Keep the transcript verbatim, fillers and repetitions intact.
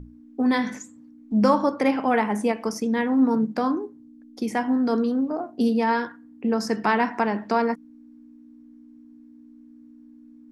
unas dos o tres horas así a cocinar un montón, quizás un domingo, y ya lo separas para toda la